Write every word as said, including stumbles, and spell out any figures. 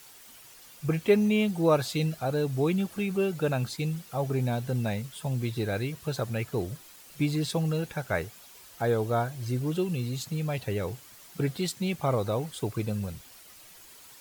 ब्रिटेननि गुवारसिन आरो बयनिख्रुइबो गोनांसिन आवग्रिना दोननाय संबिजिरारि फोसाबनायखौ बिजिरसंनो थाखाय आय'गआ जिगुजौ नैजिस्नि मायथाइयाव ब्रिटिशनि भारतआव सौफैदोंमोन।